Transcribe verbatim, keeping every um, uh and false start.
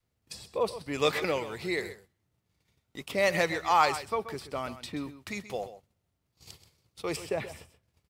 You're supposed to be looking over here. You can't have your eyes focused on two people. So he says,